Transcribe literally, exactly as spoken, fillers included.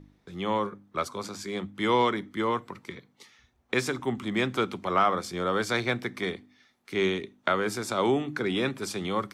Señor, las cosas siguen peor y peor porque es el cumplimiento de tu palabra, Señor. A veces hay gente que, que a veces aún creyentes, Señor,